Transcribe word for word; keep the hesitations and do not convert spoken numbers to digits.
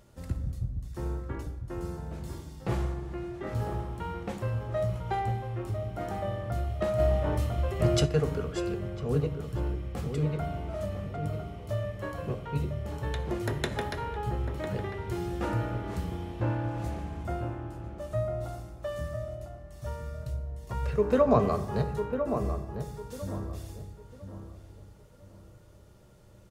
めっちゃペロペロしてる。じゃあおいでペロしてる。おいで。おいで。おいで。ペロペロマンなのね。ペロペロマンなのね。ペロペロマンなのね。